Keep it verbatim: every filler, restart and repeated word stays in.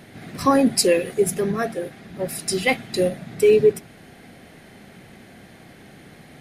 Pointer is the mother of director David